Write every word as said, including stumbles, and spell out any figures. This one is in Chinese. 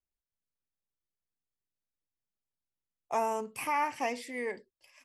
嗯，他还是